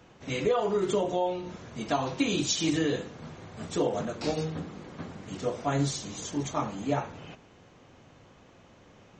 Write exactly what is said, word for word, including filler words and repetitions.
你六日做工，你到第七日你做完了工，你就欢喜初创一样。